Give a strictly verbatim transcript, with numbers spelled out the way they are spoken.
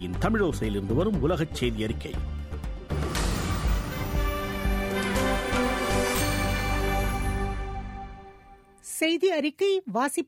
தமிழோசையிலிருந்து வரும் உலகச் செய்தி அறிக்கை. செய்தி அறிக்கை வாசிப்பது